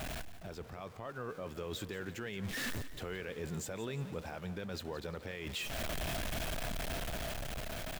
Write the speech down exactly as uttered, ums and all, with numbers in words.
As a proud partner of those who dare to dream, Toyota isn't settling with having them as words on a page.